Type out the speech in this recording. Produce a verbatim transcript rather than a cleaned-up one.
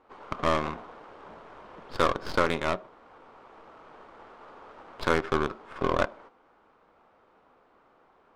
Um, so it's starting up. Sorry for the for the